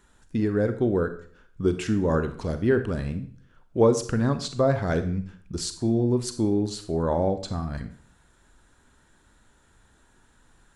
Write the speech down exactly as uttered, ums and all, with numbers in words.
theoretical work, The True Art of Clavier Playing, was pronounced by Haydn the school of schools for all time.